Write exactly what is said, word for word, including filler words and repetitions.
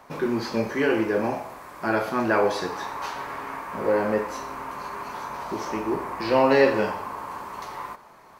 que nous ferons cuire évidemment à la fin de la recette. On va la mettre au frigo. J'enlève